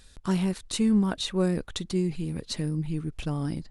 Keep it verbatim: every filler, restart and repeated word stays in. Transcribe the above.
"I have too much work to do here at home," he replied.